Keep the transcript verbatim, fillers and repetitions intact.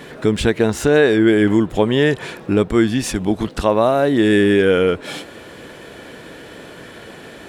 Comme chacun sait, et vous le premier, la poésie c'est beaucoup de travail et... Euh,